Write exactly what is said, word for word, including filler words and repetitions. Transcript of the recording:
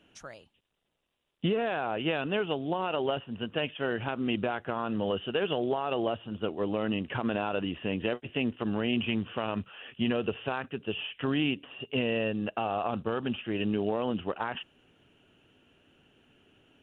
Trey. Yeah, yeah, and there's a lot of lessons, and thanks for having me back on, Melissa. There's a lot of lessons that we're learning coming out of these things, everything from ranging from, you know, the fact that the streets in uh, on Bourbon Street in New Orleans were actually